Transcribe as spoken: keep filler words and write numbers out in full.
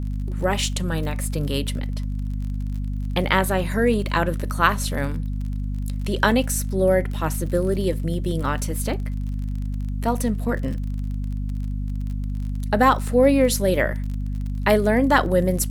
rush to my next engagement. And as I hurried out of the classroom, the unexplored possibility of me being autistic felt important. About four years later, I learned that women's